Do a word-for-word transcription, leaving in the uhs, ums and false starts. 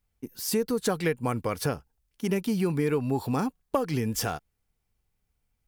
सेतो चकलेट मन पर्छ किनकि यो मेरो मुखमा पग्लिन्छ।